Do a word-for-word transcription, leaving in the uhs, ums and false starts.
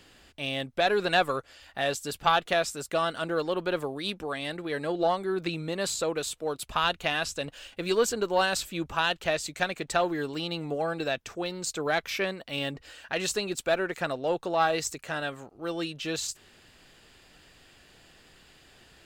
and better than ever, as this podcast has gone under a little bit of a rebrand. We are no longer the Minnesota Sports Podcast, and if you listen to the last few podcasts, you kind of could tell we were leaning more into that Twins direction, and I just think it's better to kind of localize, to kind of really just